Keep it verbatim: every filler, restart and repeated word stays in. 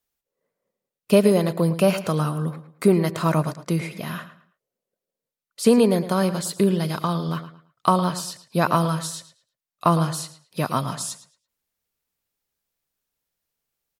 Kevyenä kuin kehtolaulu, kynnet harovat tyhjää. Sininen taivas yllä ja alla, alas ja alas, alas ja alas.